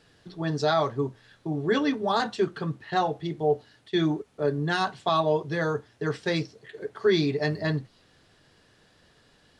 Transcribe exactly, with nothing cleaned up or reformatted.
wins out, who who really want to compel people to uh, not follow their their faith creed, and and